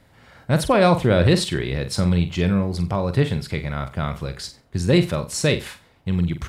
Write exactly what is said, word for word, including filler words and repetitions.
That's why all throughout history you had so many generals and politicians kicking off conflicts, because they felt safe. And when you